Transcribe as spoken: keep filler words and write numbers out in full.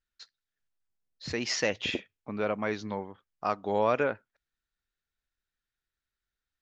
seis, sete, quando eu era mais novo. Agora,